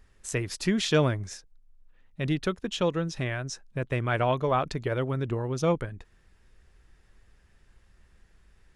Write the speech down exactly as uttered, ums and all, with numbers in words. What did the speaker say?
saves two shillings. And he took the children's hands, that they might all go out together when the door was opened.